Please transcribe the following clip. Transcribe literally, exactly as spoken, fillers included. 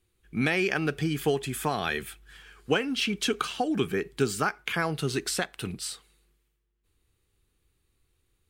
May and the P forty-five. When she took hold of it, does that count as acceptance?